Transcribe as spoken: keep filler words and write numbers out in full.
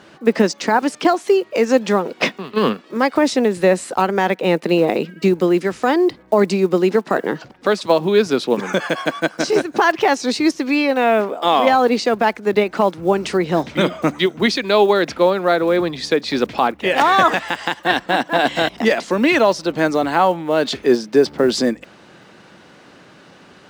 because Travis Kelce is a drunk. Mm-hmm. My question is this, automatic Anthony A. Do you believe your friend or do you believe your partner? First of all, who is this woman? She's a podcaster. She used to be in a oh. reality show back in the day called One Tree Hill. You, you, we should know where it's going right away when you said she's a podcaster. Yeah. Oh. Yeah, for me, it also depends on how much is this person